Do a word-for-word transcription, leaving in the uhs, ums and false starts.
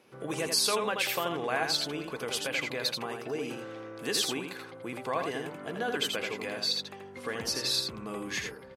We had so much fun last week with our special guest, Mike Lee. This week, we've brought in another special guest, Francis Mosier.